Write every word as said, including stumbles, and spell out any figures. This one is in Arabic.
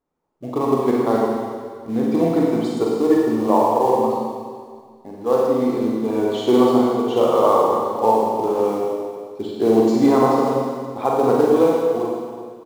ممكن اضيف لك حاجه، ان انت ممكن تستثمري في العقارات مثلا. يعني دلوقتي انت تشتري مثلا حته شقه او عقار، آه، تشت- وتسيبيها مثلا لحد ما تغلى